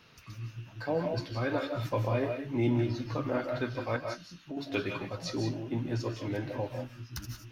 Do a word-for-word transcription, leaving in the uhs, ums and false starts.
Kaum ist Weihnachten vorbei, nehmen die Supermärkte bereits Osterdekorationen in ihr Sortiment auf.